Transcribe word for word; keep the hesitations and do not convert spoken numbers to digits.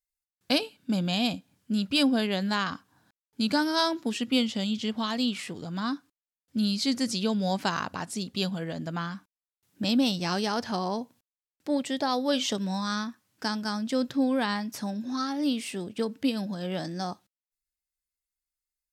诶，妹妹，你变回人啦！你刚刚不是变成一只花栗鼠了吗？你是自己用魔法把自己变回人的吗？美美摇摇头，不知道为什么啊，刚刚就突然从花栗鼠就变回人了。